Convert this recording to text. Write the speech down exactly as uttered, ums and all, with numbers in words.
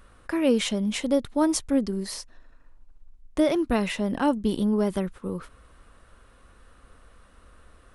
Decoration should at once produce the impression of being weatherproof.